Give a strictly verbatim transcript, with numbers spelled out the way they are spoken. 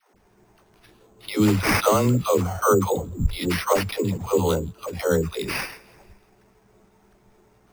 He was the son of Hercle, the Etruscan equivalent of Heracles.